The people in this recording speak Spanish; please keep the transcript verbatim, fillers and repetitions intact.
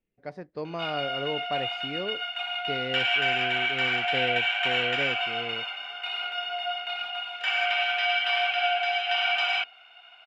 Acá se toma algo parecido, que es el, el te, tereré, que